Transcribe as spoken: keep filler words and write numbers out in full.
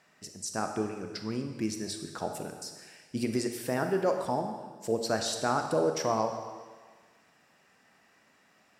and start building your dream business with confidence. You can visit founder.com forward slash start dollar trial